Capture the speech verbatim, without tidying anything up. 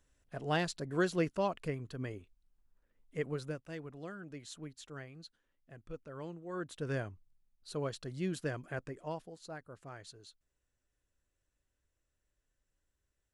At last a grisly thought came to me. It was that they would learn these sweet strains and put their own words to them, so as to use them at the awful sacrifices.